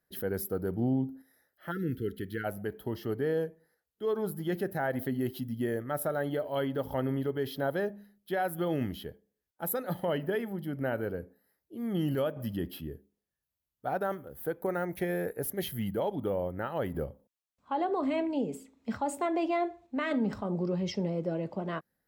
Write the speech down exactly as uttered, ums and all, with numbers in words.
فرستاده بود، همونطور که جذب تو شده، دو روز دیگه که تعریف یکی دیگه مثلا یه آیدا خانومی رو بشنوه جذب اون میشه. اصلا آیدایی وجود نداره. این میلاد دیگه کیه؟ بعدم فکر کنم که اسمش ویدا بودا، نه آیدا. حالا مهم نیست. میخواستم بگم من میخوام گروهشون رو اداره کنم.